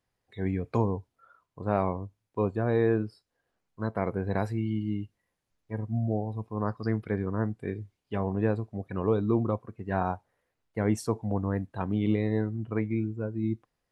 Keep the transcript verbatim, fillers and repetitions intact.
que vio todo. O sea, pues ya ves un atardecer así hermoso, fue una cosa impresionante. Y a uno ya eso como que no lo deslumbra porque ya, ya ha visto como noventa mil en reels así